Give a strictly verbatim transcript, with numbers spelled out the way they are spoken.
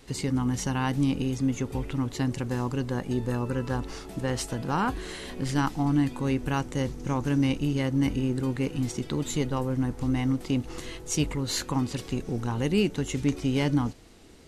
profesionalne saradnje između Kulturnog centra Beograda i Beograda dvesta dva. Za one koji prate programe i jedne i druge institucije dovoljno je pomenuti ciklus Koncerti u galeriji. To će biti jedna od